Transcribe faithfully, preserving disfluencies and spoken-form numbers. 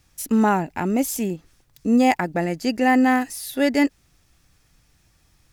Mal, ame si nye agbalẽdzigla na Sweden